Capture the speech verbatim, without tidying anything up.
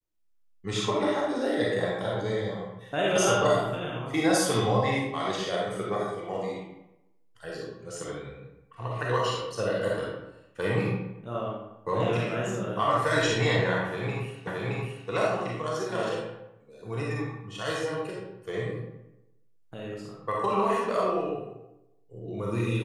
مش كل حد زيك يعني، انت عارف زي ايوه، لا للاسف لا انا بقى. فاهم اه. في ناس في الماضي، معلش يعني، افرض واحد في الماضي عايز مثلا عمل حاجه وحشه، سرق، قتل، فاهمني؟ اه. ايوه فممكن بيبقى عايز يكون يبقى. عمل فعل شنيع يعني، فاهمني؟ فاهمني؟ لا، ممكن يكون عايز يرجع عشان وندم، مش عايز يعمل كده، فاهمني؟ ايوه صح. فكل واحد بقى و... ومضي